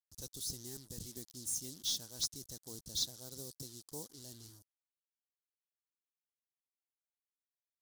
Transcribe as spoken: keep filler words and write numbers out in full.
Bueltatu zenean berriro ekin zien Sagastietako eta Sagardo Otegiko lanei.